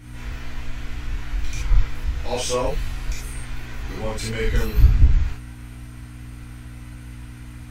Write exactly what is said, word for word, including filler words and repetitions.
Also, we want to make them